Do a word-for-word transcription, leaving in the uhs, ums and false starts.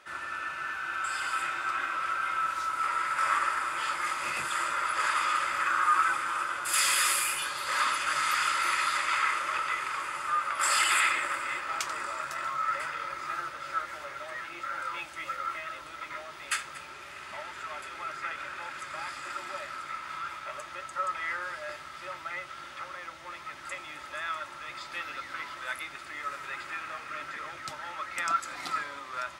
I gave this to you earlier, but extended over into Oklahoma County to uh,